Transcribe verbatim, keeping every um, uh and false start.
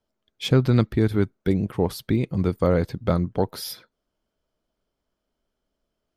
Sheldon appeared with Bing Crosby on the variety band Box.